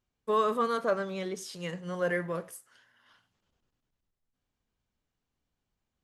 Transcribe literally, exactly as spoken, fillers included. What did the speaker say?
Vou, eu vou anotar na minha listinha no Letterboxd.